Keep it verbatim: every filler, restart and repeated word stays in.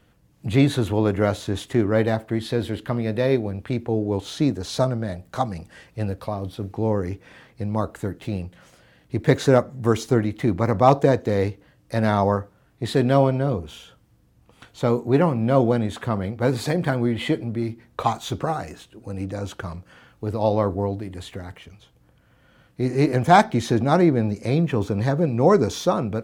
Jesus will address this too, right after he says there's coming a day when people will see the Son of Man coming in the clouds of glory in Mark thirteen. He picks it up, verse thirty-two. But about that day and hour, he said, no one knows. So we don't know when he's coming, but at the same time, we shouldn't be caught surprised when he does come with all our worldly distractions. In fact, he says, not even the angels in heaven, nor the Son, but